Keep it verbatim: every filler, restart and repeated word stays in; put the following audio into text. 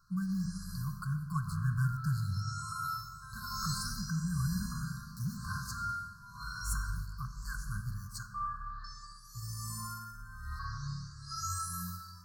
मैले त्यो काम जिम्मेवारी त लिएँ, तर कसरी गर्ने भनेर केही थाहा छैन। साह्रै अत्यास लागिरहेछ।